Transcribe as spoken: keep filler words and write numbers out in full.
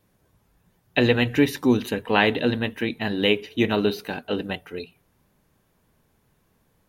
Elementary schools are Clyde Elementary and Lake Junaluska Elementary.